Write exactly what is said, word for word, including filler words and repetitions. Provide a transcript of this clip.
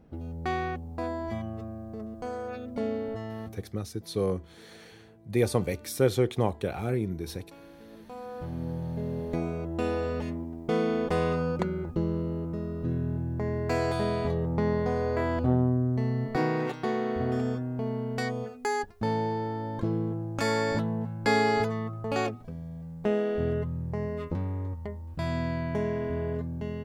Textmässigt så det som växer så knakar är indiesekt.